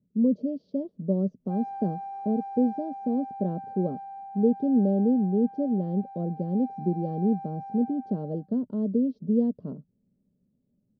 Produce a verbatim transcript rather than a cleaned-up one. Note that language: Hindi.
मुझे शेफ बॉस पास्ता और पिज़्ज़ा सॉस प्राप्त हुआ, लेकिन मैंने नेचरलैंड ऑर्गेनिक्स बिरयानी बासमती चावल का आदेश दिया था।